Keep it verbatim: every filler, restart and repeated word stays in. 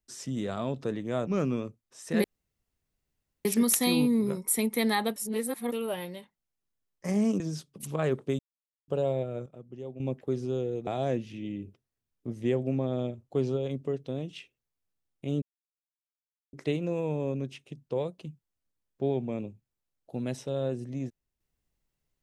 social, tá ligado? Mano, você acha Mesmo que se o. sem, sem ter nada, precisa do celular, né? É, às vezes, vai, eu peguei pra abrir alguma coisa lá, de ver alguma coisa importante. Entrei no, no TikTok, pô, mano, começa a deslizar